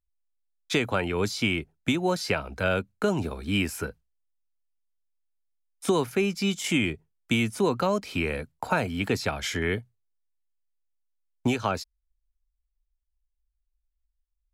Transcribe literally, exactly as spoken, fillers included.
这款游戏比我想的更有意思。坐飞机去比坐高铁快一个小时。你好。